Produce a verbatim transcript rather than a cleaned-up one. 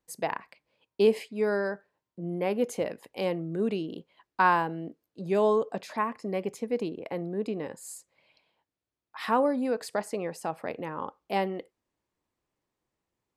back. If you're negative and moody, um, you'll attract negativity and moodiness. How are you expressing yourself right now? And